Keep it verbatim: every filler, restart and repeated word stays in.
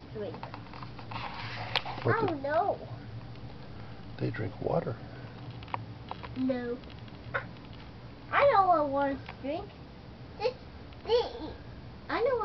drink? What I don't know. They drink water. No. I know what worms drink. This, they, I know